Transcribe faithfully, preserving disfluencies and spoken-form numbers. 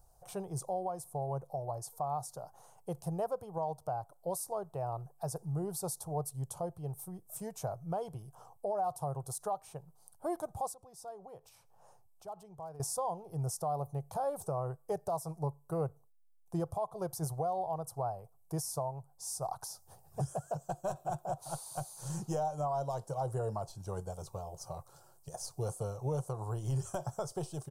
Action is always forward, always faster. It can never be rolled back or slowed down as it moves us towards a utopian f- future, maybe, or our total destruction. Who could possibly say which? Judging by this song, in the style of Nick Cave though, it doesn't look good. The apocalypse is well on its way. This song sucks. Yeah, no, I liked it. I very much enjoyed that as well. So, yes, worth a worth a read, especially if